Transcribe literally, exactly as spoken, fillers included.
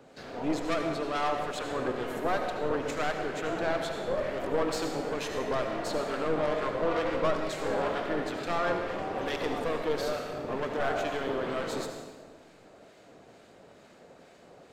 These buttons allow for someone to deflect or retract their trim tabs with one simple push of a button. So they're no longer holding the buttons for longer periods of time, and they can focus on what they're actually doing in regards to